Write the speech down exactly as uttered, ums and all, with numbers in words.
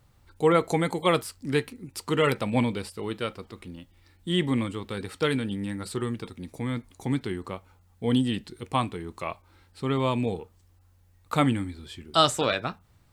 これは米粉からつで作られたものですって置いてあった時に、イーブンの状態でふたりの人間がそれを見た時に 米, 米というかおにぎりパンというか、それはもう神のみぞ知る。あ、そうやな。